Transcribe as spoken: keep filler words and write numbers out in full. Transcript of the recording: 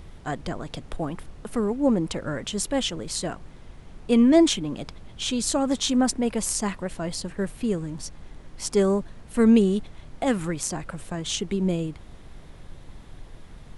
A delicate point for a woman to urge, especially so. In mentioning it, she saw that she must make a sacrifice of her feelings. Still, for me, every sacrifice should be made.